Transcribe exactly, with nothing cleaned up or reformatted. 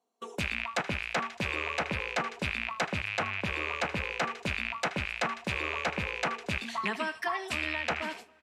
La vaca Lola, la vaca.